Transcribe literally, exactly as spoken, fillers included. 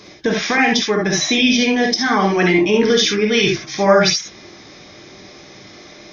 The French were besieging the town when an English relief force